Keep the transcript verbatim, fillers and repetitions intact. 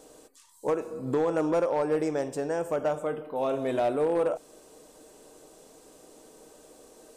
और दो number already mention है, फटाफट कॉल मिला लो और